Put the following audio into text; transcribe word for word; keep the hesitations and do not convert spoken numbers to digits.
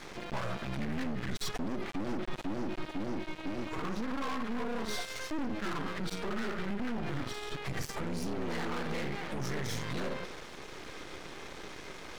Эксклюзивная модель уже ждет.